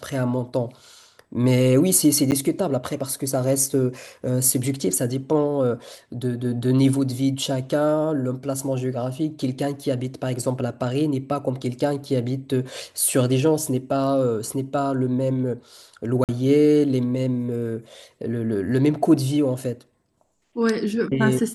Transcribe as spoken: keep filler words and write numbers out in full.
après un montant. Mais oui, c'est c'est discutable après parce que ça reste euh, euh, subjectif, ça dépend euh, de, de, de niveau de vie de chacun, l'emplacement géographique. Quelqu'un qui habite par exemple à Paris n'est pas comme quelqu'un qui habite euh, sur des gens, ce n'est pas, euh, ce n'est pas le même loyer, les mêmes, euh, le, le- le même coût de vie en fait. Ouais, je, enfin, Et c'est